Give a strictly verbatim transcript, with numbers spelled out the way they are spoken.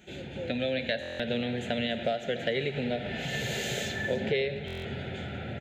तुम लोगों ने कैसे, मैं दोनों के सामने यहाँ पासवर्ड सही लिखूँगा। ओके